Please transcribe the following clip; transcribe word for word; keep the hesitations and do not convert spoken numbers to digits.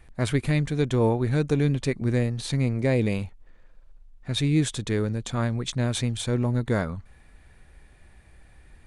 As we came to the door, we heard the lunatic within singing gaily, as he used to do in the time which now seems so long ago.